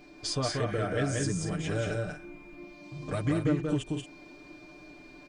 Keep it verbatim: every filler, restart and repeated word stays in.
صاحب عز وجاه، ربيب القسطس